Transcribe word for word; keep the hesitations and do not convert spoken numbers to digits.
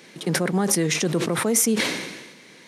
Інформацію щодо професій